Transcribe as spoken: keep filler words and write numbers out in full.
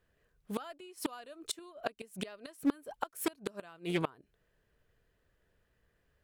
وادی سوارم چھُ أکِس گٮ۪ونَس منٛز اکثر دہراونہٕ یِوان۔